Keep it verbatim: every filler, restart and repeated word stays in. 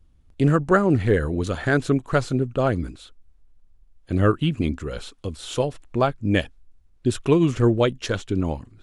In her brown hair was a handsome crescent of diamonds, and her evening dress of soft black net disclosed her white chest and arms.